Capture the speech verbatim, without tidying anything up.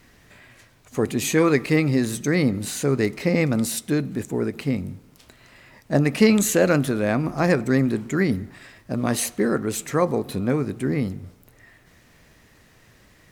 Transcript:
for to show the king his dreams. So they came and stood before the king. And the king said unto them, I have dreamed a dream, and my spirit was troubled to know the dream.